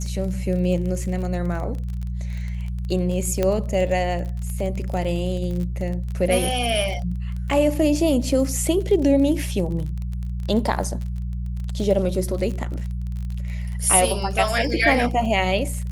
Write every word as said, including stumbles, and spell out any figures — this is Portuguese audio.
assistir um filme no cinema normal. E nesse outro era cento e quarenta, por aí. É. Aí eu falei, gente, eu sempre durmo em filme, em casa. Que geralmente eu estou deitada. Sim, aí eu vou pagar cento e quarenta reais